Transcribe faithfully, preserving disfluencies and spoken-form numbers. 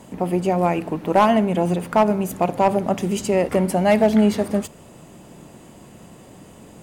powiedziała, i kulturalnym, i rozrywkowym, i sportowym. Oczywiście tym, co najważniejsze w tym